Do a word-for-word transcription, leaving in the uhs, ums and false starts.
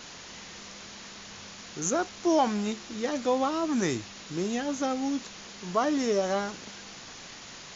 запомни я главный меня зовут валера